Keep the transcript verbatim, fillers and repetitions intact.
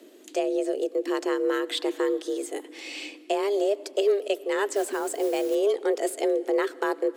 der Jesuitenpater Marc Stephan Giese. Er lebt im Ignatiushaus in Berlin und ist im benachbarten